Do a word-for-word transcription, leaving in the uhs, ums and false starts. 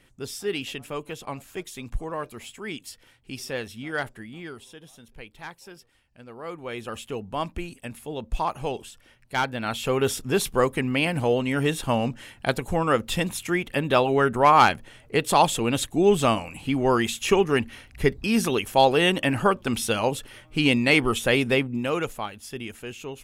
The city should focus on fixing Port Arthur streets. He says year after year, citizens pay taxes and the roadways are still bumpy and full of potholes. Cárdenas showed us this broken manhole near his home at the corner of tenth Street and Delaware Drive. It's also in a school zone. He worries children could easily fall in and hurt themselves. He and neighbors say they've notified city officials